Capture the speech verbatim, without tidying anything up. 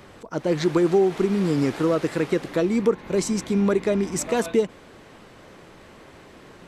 а также боевого применения крылатых ракет «Калибр» российскими моряками из Каспия